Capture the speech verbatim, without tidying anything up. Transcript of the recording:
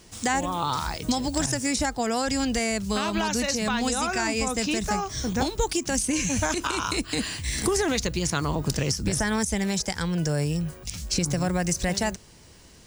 Dar Uai, mă bucur să fiu și acolo, oriunde bă, mă duce muzica, este poquito? Perfect. Da? Un poquito, si. Cum se numește piesa nouă cu trei sute? Piesa nouă se numește Amândoi și este vorba despre acea